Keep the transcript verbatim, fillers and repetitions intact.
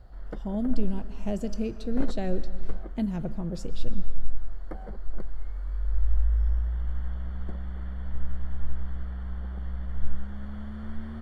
home, do not hesitate to reach out and have a conversation.